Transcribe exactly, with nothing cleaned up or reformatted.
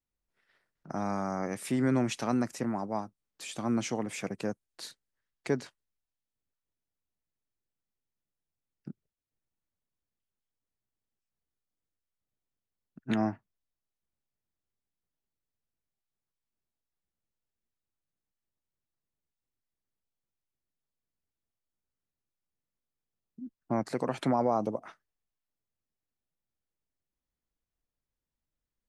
آه في منهم اشتغلنا كتير مع بعض، اشتغلنا شغل في شركات كده. اه. هتلاقوا رحتوا مع بعض بقى.